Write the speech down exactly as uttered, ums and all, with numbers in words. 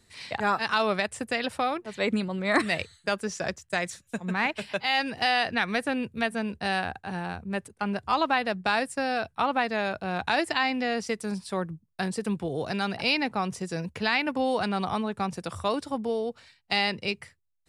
Ja. Ja. Een ouderwetse telefoon. Dat weet niemand meer. Nee, dat is uit de tijd van mij. En uh, nou, met een, met een, uh, uh, met aan de allebei de buiten, allebei de uh, uiteinden zit een soort, uh, zit een bol. En aan de ene kant zit een kleine bol en aan de andere kant zit een grotere bol. En ik